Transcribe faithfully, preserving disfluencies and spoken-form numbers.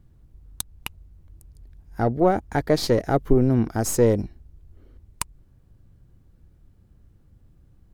Aboa akɛhyɛ apron no mu asɛe no.